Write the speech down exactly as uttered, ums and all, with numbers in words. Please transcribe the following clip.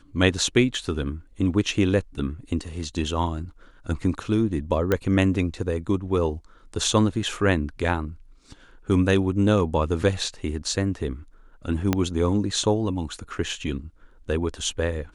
made a speech to them in which he let them into his design, and concluded by recommending to their good will the son of his friend Gan, whom they would know by the vest he had sent him, and who was the only soul amongst the Christian they were to spare.